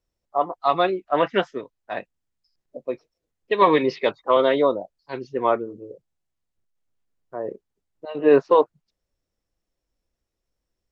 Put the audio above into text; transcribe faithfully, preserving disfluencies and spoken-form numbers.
あま、あまり、余りますよ。はい。やっぱり、ケバブにしか使わないような感じでもあるので、はい。なんで、そう、